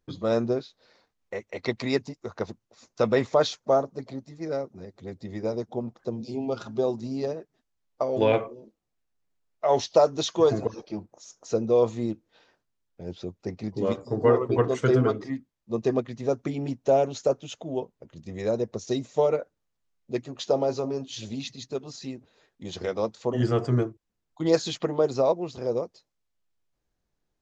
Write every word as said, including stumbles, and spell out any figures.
bandas, é, é que a criatividade também faz parte da criatividade, né? A criatividade é como que também uma rebeldia ao, claro. ao estado das coisas, aquilo que se, que se anda a ouvir. A pessoa que tem criatividade claro, concordo, concordo não, tem uma, não tem uma criatividade para imitar o status quo. A criatividade é para sair fora daquilo que está mais ou menos visto e estabelecido. E os Red Hot foram... Exatamente. Conheces os primeiros álbuns de Red Hot?